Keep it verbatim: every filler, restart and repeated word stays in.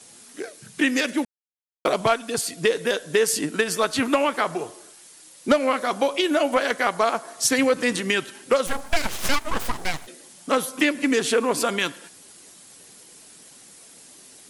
Primeiro que o trabalho desse, de, de, desse legislativo não acabou. Não acabou e não vai acabar sem o atendimento. Nós vamos mexer no orçamento. Nós temos que mexer no orçamento.